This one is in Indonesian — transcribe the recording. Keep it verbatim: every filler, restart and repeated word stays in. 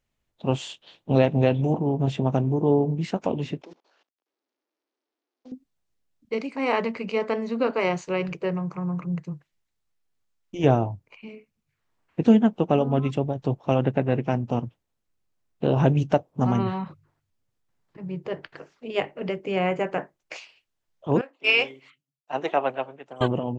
Terus ngeliat-ngeliat burung, ngasih makan burung, bisa kok di situ. Jadi kayak ada kegiatan juga kayak selain kita nongkrong-nongkrong gitu. Iya, Oke. itu enak tuh kalau mau Oh, dicoba tuh, kalau dekat dari kantor. Ke Habitat namanya. oh, habitat. Iya, udah Tia catat. Oke. Oke. Nanti kapan-kapan kita ngobrol.